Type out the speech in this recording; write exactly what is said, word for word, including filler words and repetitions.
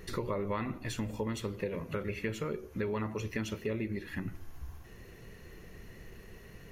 Francisco Galván es un joven soltero, religioso, de buena posición social y virgen.